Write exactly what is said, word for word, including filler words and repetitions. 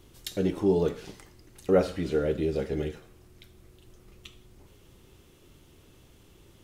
any cool like recipes or ideas I can make.